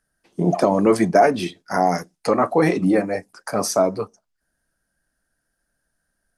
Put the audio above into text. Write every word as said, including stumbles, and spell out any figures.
Então, a novidade? Ah, tô na correria, né? Cansado.